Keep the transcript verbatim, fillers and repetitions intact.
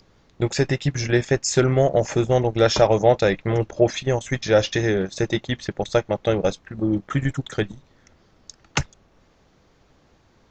Donc cette équipe, je l'ai faite seulement en faisant donc l'achat-revente avec mon profit. Ensuite, j'ai acheté euh, cette équipe. C'est pour ça que maintenant, il ne me reste plus, plus du tout de crédit.